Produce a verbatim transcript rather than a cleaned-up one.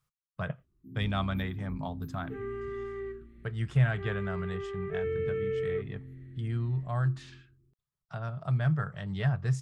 but they nominate him all the time. But you cannot get a nomination at the W G A if you aren't uh, a member. And yeah, this